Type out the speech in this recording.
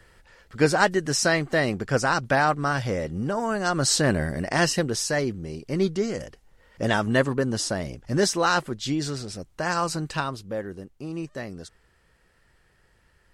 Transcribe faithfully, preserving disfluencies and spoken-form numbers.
Because I did the same thing, because I bowed my head, knowing I'm a sinner, and asked him to save me, and he did. And I've never been the same. And this life with Jesus is a thousand times better than anything this